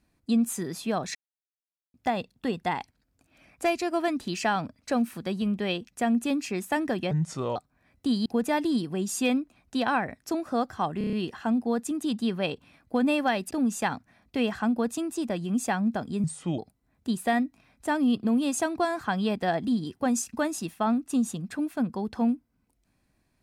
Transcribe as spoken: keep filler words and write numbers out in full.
因此需要待对待。在这个问题上，政府的应对将坚持三个原则：第一，国家利益为先；第二，综合考虑韩国经济地位、国内外动向对韩国经济的影响等因素；第三，将与农业相关行业的利益关系关系方进行充分沟通。